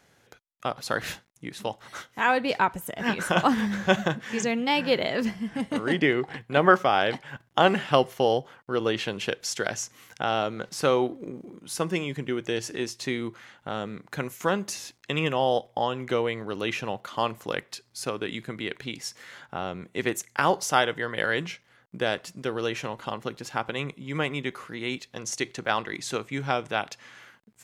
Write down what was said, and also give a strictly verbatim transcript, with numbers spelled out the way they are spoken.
Oh, sorry. Useful. That would be opposite of useful. These are negative. Redo. Number five, unhelpful relationship stress. Um, so something you can do with this is to um, confront any and all ongoing relational conflict so that you can be at peace. Um, if it's outside of your marriage that the relational conflict is happening, you might need to create and stick to boundaries. So if you have that